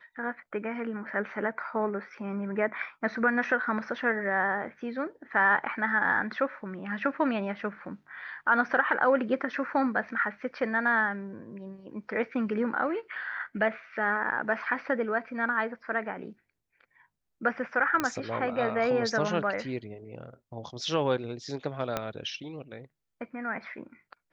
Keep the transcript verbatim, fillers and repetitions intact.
شغف اتجاه المسلسلات خالص يعني بجد. يعني سوبر نشر خمستاشر سيزون، فاحنا هنشوفهم يعني هشوفهم يعني هشوفهم. انا الصراحه الاول جيت اشوفهم بس ما حسيتش ان انا م- يعني انترستنج ليهم قوي. بس آه، بس حاسه دلوقتي ان انا عايزه اتفرج عليه. بس الصراحه ما بس فيش ما حاجه ما- زي ذا خمستاشر فامباير. كتير يعني. هو خمستاشر، هو السيزون كام حلقة؟ عشرين ولا ايه؟ اتنين وعشرين.